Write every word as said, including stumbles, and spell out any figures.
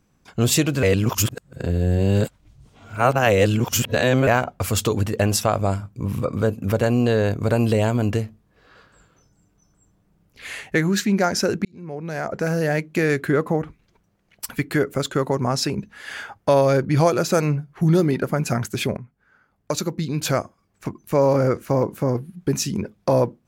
Nu siger du, det er luksus. Øh, har der er luksus. Det er at forstå, hvad dit ansvar var. Hvordan, øh, hvordan lærer man det? Jeg kan huske, at vi engang sad i bilen, Morten og jeg, og der havde jeg ikke øh, kørekort. Jeg fik kør, først kørekort meget sent. Og øh, vi holder sådan hundrede meter fra en tankstation. Og så går bilen tør for, for, for, for benzin. Og